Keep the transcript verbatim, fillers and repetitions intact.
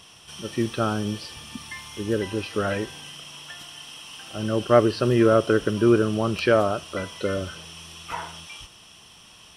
a few times to get it just right. I know probably some of you out there can do it in one shot, but uh,